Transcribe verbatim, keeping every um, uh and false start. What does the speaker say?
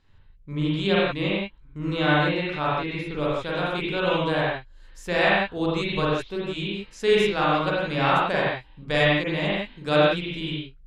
मिगी अपने ञ्याणे दे खाते दी सुरक्षा दा फिकर रौंह्‌दा ऐ सै ओह्दी बचत गी स्हेई-सलामत रक्खने आस्तै बैंक नै गल्ल कीती।